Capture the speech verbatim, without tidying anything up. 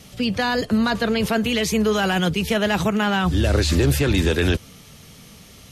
Hospital materno-infantil es sin duda la noticia de la jornada. La residencia líder en el